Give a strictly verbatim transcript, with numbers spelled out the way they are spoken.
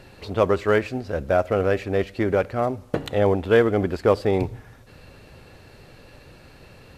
and tub restorations at bath renovation H Q dot com, and today we're going to be discussing